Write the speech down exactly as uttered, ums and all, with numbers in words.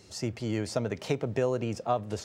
C P U, some of the capabilities of the